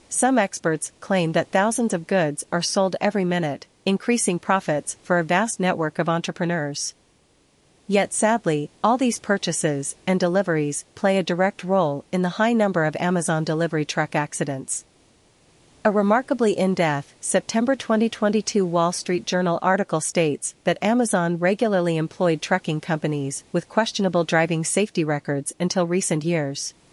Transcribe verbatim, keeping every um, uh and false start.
Some experts claim that thousands of goods are sold every minute, increasing profits for a vast network of entrepreneurs. Yet sadly, all these purchases and deliveries play a direct role in the high number of Amazon delivery truck accidents. A remarkably in-depth September twenty twenty-two Wall Street Journal article states that Amazon regularly employed trucking companies with questionable driving safety records until recent years.